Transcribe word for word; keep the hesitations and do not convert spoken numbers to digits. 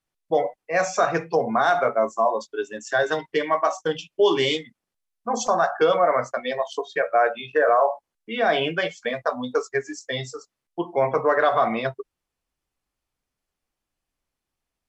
Bom, essa retomada das aulas presenciais é um tema bastante polêmico, não só na Câmara, mas também na sociedade em geral, e ainda enfrenta muitas resistências por conta do agravamento